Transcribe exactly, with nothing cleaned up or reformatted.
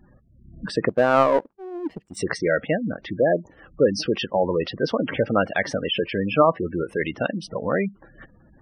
Looks like about fifty, sixty R P M, not too bad. Go ahead and switch it all the way to this one. Be careful not to accidentally shut your engine off. You'll do it thirty times, don't worry.